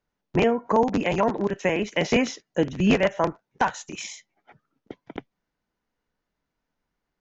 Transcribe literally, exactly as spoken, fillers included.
Mail Kobe en Jan oer it feest en sis: it wie wer fantastysk.